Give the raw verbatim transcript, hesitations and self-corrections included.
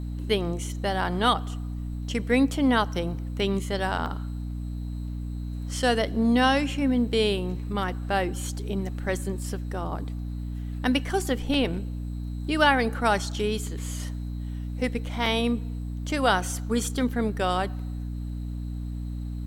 things that are not, to bring to nothing things that are, so that no human being might boast in the presence of God. And because of him, you are in Christ Jesus, who became to us wisdom from God,